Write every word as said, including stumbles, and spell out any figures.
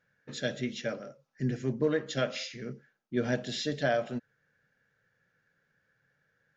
at each other, and if a bullet touched you, you had to sit out and